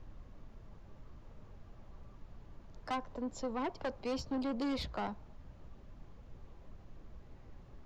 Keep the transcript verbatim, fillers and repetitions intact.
как танцевать под песню ледышка